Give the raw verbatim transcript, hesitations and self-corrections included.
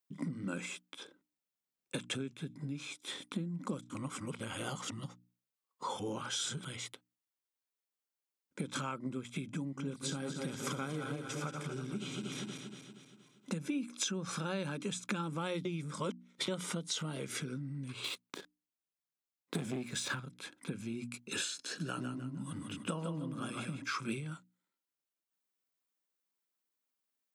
möcht. Er tötet nicht den Gott, nur der Herrscher, Großrecht. Wir tragen durch die dunkle Zeit der Freiheit Fackellicht. Der Weg zur Freiheit ist gar weit, die wir verzweifeln nicht. Der Weg ist hart, der Weg ist lang und dornenreich und schwer.